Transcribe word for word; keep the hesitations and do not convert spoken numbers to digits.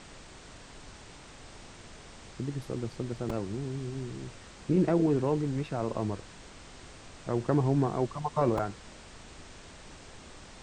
اديك السؤال ده، السؤال ده سهل أوي. مين أول راجل مشي على القمر؟ أو كما هم أو كما قالوا يعني.